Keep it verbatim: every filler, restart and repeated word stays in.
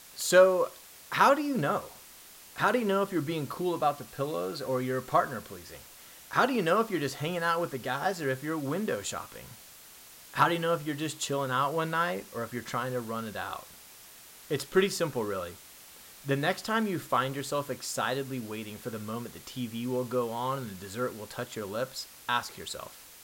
So how do you know? How do you know if you're being cool about the pillows or you're partner pleasing? How do you know if you're just hanging out with the guys or if you're window shopping? How do you know if you're just chilling out one night or if you're trying to run it out? It's pretty simple, really. The next time you find yourself excitedly waiting for the moment the T V will go on and the dessert will touch your lips, ask yourself,